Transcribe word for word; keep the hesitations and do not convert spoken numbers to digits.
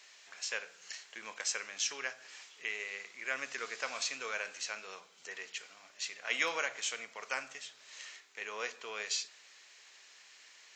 hacer, tuvimos que hacer mensura, eh, y realmente lo que estamos haciendo es garantizando derechos, ¿no? Es decir, hay obras que son importantes, pero esto es